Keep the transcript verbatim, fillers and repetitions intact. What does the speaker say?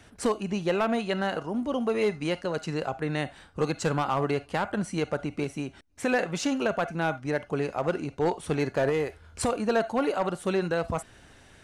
So இது எல்லாமே என்ன ரொம்ப ரொம்பவே வியக்க வச்சுது அப்படின்னு ரோஹித் சர்மா அவருடைய கேப்டன்சியை பற்றி பேசி சில விஷயங்களை பார்த்தீங்கன்னா விராட் கோலி அவர் இப்போ சொல்லியிருக்காரு. ஸோ இதில் கோலி அவர் சொல்லியிருந்த ஃபர்ஸ்ட்